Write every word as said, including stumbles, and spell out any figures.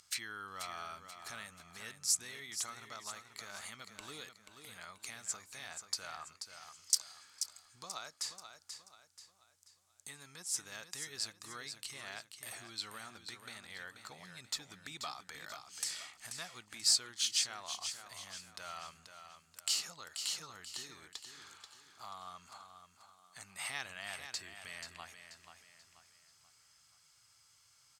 If you're uh, kind of in the mids there, you're talking about like uh, Hammett Blewett, you know, cats like that. Um, but in the midst of that, there is a great cat who is around the big band era, going into the bebop era, and that would be Serge Chaloff, and um, killer, killer dude, um, and had an attitude, man, like.